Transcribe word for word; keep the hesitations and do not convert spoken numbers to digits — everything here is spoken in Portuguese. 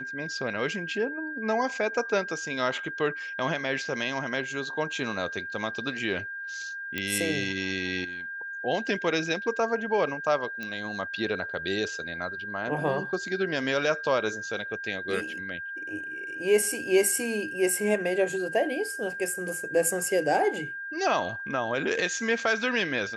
menciona. Hoje em dia não, não afeta tanto, assim. Eu acho que por, é um remédio também, um remédio de uso contínuo, né? Eu tenho que tomar todo dia. Sim. E ontem, por exemplo, eu tava de boa, não tava com nenhuma pira na cabeça, nem nada demais, mas não Aham. consegui dormir. É meio aleatório as insônia que eu tenho agora E, ultimamente. e, e esse, e, esse, e esse remédio ajuda até nisso, na questão dessa, dessa ansiedade? Não, não, ele, esse me faz dormir mesmo.